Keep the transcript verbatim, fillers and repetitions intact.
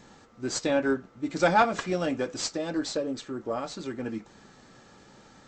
the standard, because I have a feeling that the standard settings for your glasses are going to be